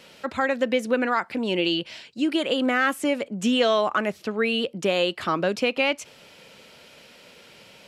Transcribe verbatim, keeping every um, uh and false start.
a part of the Biz Women Rock community, you get a massive deal on a three-day combo ticket.